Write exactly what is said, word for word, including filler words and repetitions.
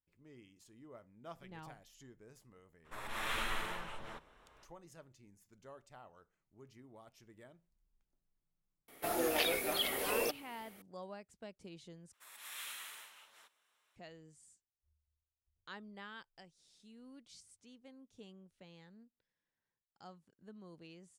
me, so you have nothing no. attached to this movie. twenty seventeen's The Dark Tower. Would you watch it again? I had low expectations because I'm not a huge Stephen King fan of the movies.